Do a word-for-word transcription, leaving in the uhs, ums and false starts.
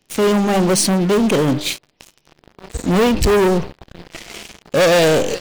foi uma emoção bem grande. Muito... É,